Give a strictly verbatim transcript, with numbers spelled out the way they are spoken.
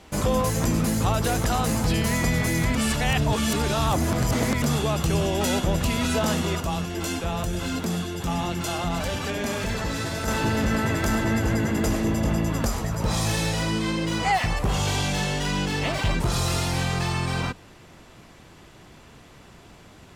肌感じ背をつら冬は今日も膝に爆弾抱えてる